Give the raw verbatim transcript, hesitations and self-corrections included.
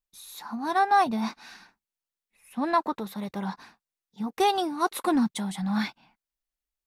触らないで。そんなことされたら余計に熱くなっちゃうじゃない。